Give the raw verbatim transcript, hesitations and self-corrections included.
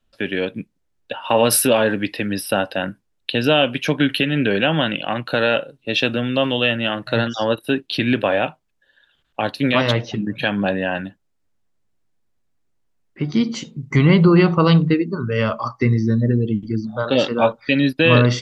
veriyor. Havası ayrı bir temiz zaten. Keza birçok ülkenin de öyle ama hani Ankara yaşadığımdan dolayı hani Ankara'nın Evet. havası kirli bayağı. Artvin Bayağı gerçekten kirli. mükemmel yani. Peki hiç Güneydoğu'ya falan gidebildin mi? Veya Akdeniz'de nerelere gezdin? Ben Kanka, mesela Akdeniz'de Maraş